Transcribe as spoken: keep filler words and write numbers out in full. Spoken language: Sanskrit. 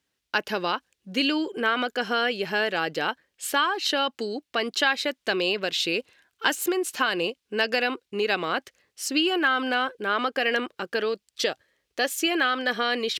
अथवा दिलु नामकः यः राजा सा.श.पू. पञ्चाशत् तमे वर्षे अस्मिन् स्थाने नगरं निरमात्, स्वीयनाम्ना नामकरणम् अकरोत् च, तस्य नाम्नः निष्पत्तिः